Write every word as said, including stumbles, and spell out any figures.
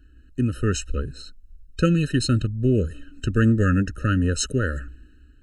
In the first place, tell me if you sent a boy to bring Bernard to Crimea Square.